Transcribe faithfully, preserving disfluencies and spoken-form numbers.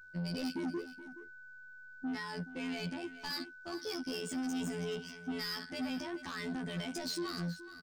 नाक पे बैठा कान, ओके ओके समझी समझी, नाक पे बैठा कान पकड़ रहा चश्मा।